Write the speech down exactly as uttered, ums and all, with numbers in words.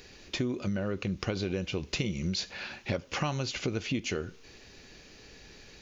Two American presidential teams have promised for the future